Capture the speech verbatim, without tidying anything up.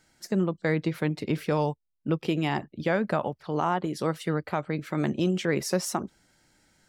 It's going to look very different if you're looking at yoga or Pilates, or if you're recovering from an injury. So some